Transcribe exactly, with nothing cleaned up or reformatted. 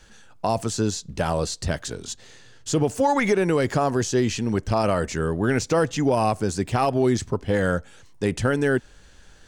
offices, Dallas, Texas. So before we get into a conversation with Todd Archer, we're going to start you off as the Cowboys prepare. They turn their